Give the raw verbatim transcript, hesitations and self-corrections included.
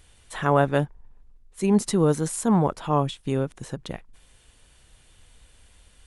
however, seems to us a somewhat harsh view of the subject.